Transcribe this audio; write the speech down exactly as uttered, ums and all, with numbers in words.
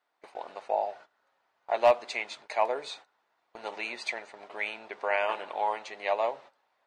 in the fall. I love the change in colors, when the leaves turn from green to brown and orange and yellow,